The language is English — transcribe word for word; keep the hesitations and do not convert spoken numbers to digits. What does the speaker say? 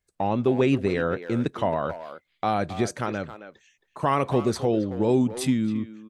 on the way there in the car uh, to just kind of chronicle this whole road to